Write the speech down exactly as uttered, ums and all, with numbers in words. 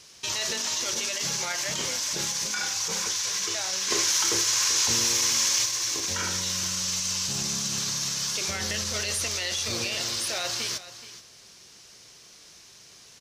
दस छोटे वाले टमाटर डाल टमाटर थोड़े से मैश हो गए, साथ ही